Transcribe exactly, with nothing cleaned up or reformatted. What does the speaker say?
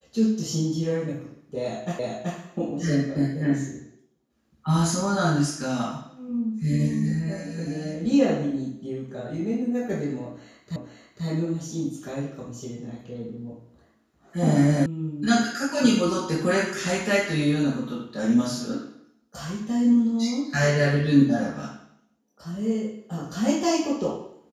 ちょっと信じられなくって面白かったです。ああ、そうなんですか。うん、へえ。リアルにっていうか、夢の中でもタイムマシン使えるかもしれないけれども。ええ、うん、なんか過去に戻ってこれ買いたいというようなことってあります？買いたいもの？変えられるんならば。変え、あ、変えたいこと。